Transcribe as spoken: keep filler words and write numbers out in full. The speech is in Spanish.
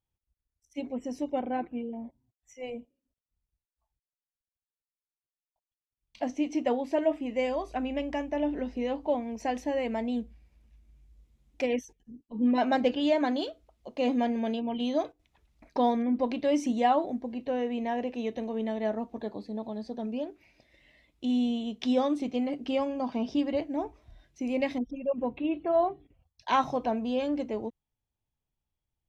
Sí, pues es súper rápido. Sí. Así, si te gustan los fideos, a mí me encantan los, los fideos con salsa de maní, que es ma- mantequilla de maní, que es man- maní molido, con un poquito de sillao, un poquito de vinagre, que yo tengo vinagre de arroz porque cocino con eso también, y kion, si tiene kion no jengibre, ¿no? Si tiene jengibre un poquito, ajo también, que te gusta.